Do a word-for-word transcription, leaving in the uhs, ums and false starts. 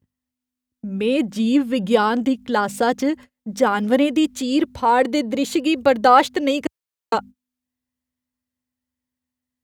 में जीव विज्ञान दी क्लासा च जानवरें दी चीर फाड़ दे द्रिश्श गी बर्दाश्त नेईं करी सकदा।